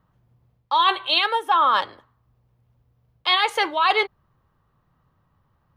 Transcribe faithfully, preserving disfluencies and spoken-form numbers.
on Amazon. And I said, why didn't